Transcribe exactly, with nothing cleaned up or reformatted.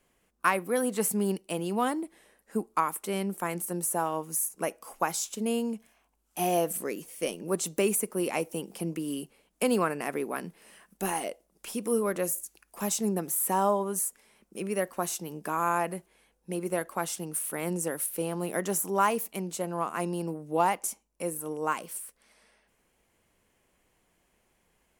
I really just mean anyone who often finds themselves like questioning everything, which basically I think can be anyone and everyone. But people who are just questioning themselves, maybe they're questioning God, maybe they're questioning friends or family or just life in general. I mean, what is life?